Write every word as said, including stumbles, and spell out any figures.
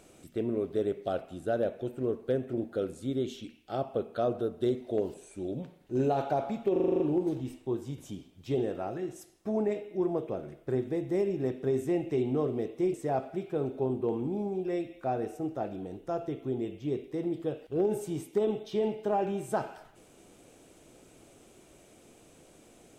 sistemelor de repartizare a costurilor pentru încălzire și apă caldă de consum, la capitolul unu dispoziții generale spune următoarele. Prevederile prezentei norme tehnice se aplică în condominiile care sunt alimentate cu energie termică în sistem centralizat.